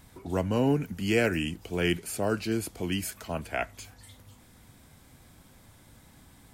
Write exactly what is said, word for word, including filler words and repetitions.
Ramon Bieri played Sarge's police contact.